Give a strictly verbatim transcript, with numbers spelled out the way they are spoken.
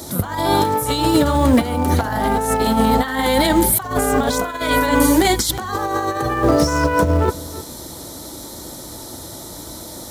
Weil sie um den Kreis in einem Fass mal schreiben mit Spaß.